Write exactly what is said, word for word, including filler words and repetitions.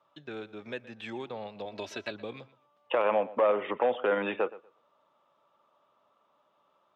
de, de mettre des duos dans, dans, dans cet album? Carrément. Bah, je pense que la musique, ça